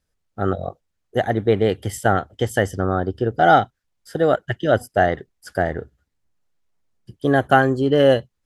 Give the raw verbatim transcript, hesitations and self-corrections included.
あの、で、アリペイで決算、決済そのままできるから、それは、だけは伝える、使える。的な感じで、